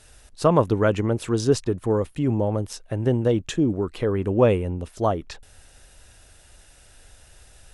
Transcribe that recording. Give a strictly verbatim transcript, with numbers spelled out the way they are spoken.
Some of the regiments resisted for a few moments, and then they too were carried away in the flight.